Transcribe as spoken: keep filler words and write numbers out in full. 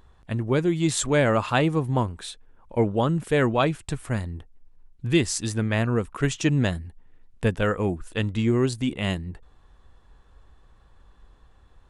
And whether ye swear a hive of monks, or one fair wife to friend, this is the manner of Christian men, that their oath endures the end.